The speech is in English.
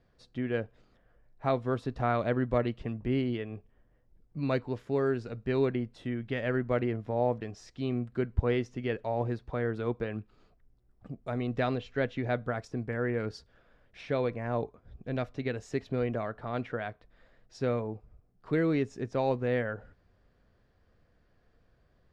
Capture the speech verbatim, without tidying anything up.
due to how versatile everybody can be, and Mike LaFleur's ability to get everybody involved and scheme good plays to get all his players open. I mean, down the stretch, you have Braxton Berrios showing out enough to get a six million dollars contract. So clearly it's it's all there.